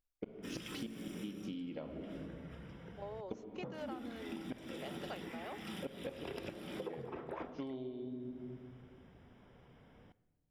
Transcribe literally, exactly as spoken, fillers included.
스피디라고. 어, 스피드라는 밴드가 있나요? 쭉